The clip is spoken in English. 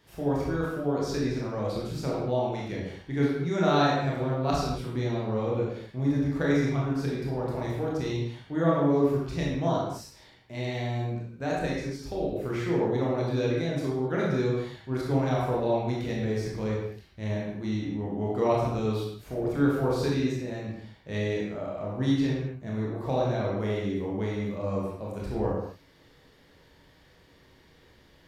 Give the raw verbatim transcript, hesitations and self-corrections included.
for three or four cities in a row. So it's just a long weekend. Because you and I have learned lessons from being on the road. When we did the crazy hundred-city tour in twenty fourteen, we were on the road for ten months. And that takes its toll, for sure. We don't want to do that again. So what we're going to do, we're just going out for a long weekend, basically. And we, we'll, we'll go out to those four, three or four cities in a, uh, a region. And we, we're calling that a wave, a wave of, of the tour.